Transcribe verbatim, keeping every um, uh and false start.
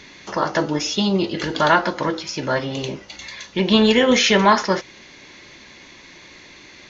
от облысения и препарата против сибарии. Регенерирующее масло